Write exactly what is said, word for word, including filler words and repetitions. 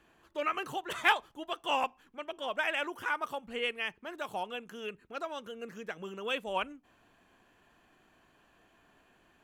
ตัวนั้นมันครบแล้วกูประกอบมันประกอบได้แล้วลูกค้ามาคอมเพลนไงแม่งจะขอเงินคืนมันต้องเอาเงินคืนจากมึงนะเว้ยฝน